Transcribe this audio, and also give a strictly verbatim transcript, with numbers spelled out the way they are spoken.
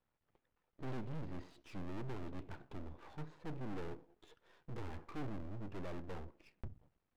L'église est située dans le département français du Lot, dans la commune de Lalbenque.